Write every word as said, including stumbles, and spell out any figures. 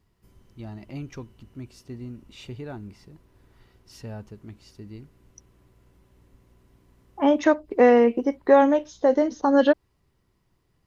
Yani en çok gitmek istediğin şehir hangisi? Seyahat etmek istediğin. En çok e, gidip görmek istediğim sanırım